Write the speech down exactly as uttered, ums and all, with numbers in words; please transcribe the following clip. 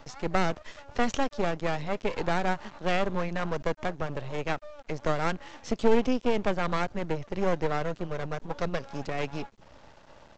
इसके बाद फैसला किया गया है कि इदारा गैर मुइना मुद्दत तक बंद रहेगा। इस दौरान सिक्योरिटी के इंतजामात में बेहतरी और दीवारों की मुरम्मत मुकम्मल की जाएगी।